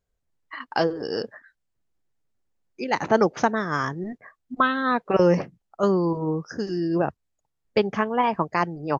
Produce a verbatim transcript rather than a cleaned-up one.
เออนี่แหละสนุกสนานมากเลยเออคือแบบเป็นครั้งแรกของการหนีออก